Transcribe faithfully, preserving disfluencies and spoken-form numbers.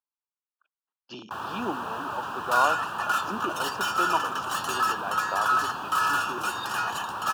Die Yeoman of the Guard sind die älteste noch existierende Leibgarde des britischen Königs.